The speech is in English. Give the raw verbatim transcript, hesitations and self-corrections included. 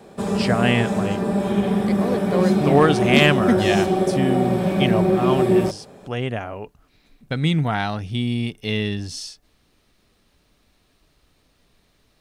giant, like, they call it Thor's, Thor's hammer, hammer yeah. to, you know, pound his blade out. But meanwhile, he is